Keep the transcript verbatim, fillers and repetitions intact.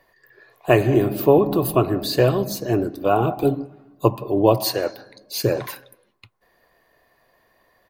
Hy hie in foto fan himsels en it wapen op WhatsApp set.